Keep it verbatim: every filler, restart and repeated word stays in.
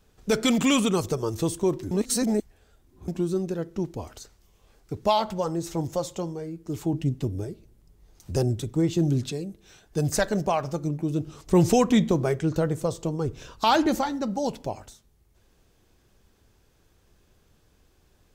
The conclusion of the month. So Scorpio. Conclusion, there are two parts. The part one is from first of May till fourteenth of May. Then the equation will change. Then second part of the conclusion from fourteenth of May till thirty-first of May. I'll define the both parts.